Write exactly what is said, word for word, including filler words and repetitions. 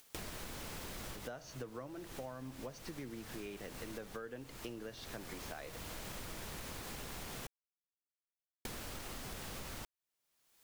Thus, the Roman Forum was to be recreated in the verdant English countryside.